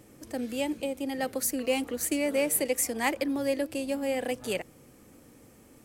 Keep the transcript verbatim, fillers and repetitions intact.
También eh, tienen la posibilidad inclusive de seleccionar el modelo que ellos eh, requieran.